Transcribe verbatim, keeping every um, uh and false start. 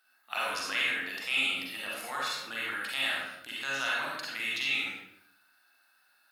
I was later detained in a forced labor camp because I went to Beijing.